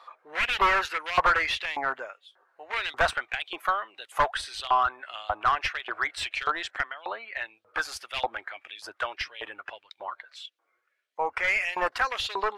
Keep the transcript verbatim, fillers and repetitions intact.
what it is that Robert A. Stanger does. Well, we're an investment banking firm that focuses on uh, non-traded REIT securities primarily and business development companies that don't trade in the public markets. Okay, and uh, tell us a little